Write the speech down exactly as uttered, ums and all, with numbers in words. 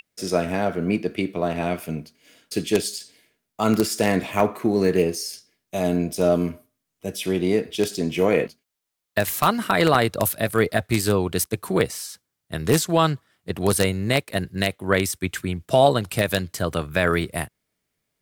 I have and meet the people I have, and to just understand how cool it is. And um, that's really it. Just enjoy it. A fun highlight of every episode is the quiz. In this one, it was a neck and neck race between Paul and Kevin till the very end.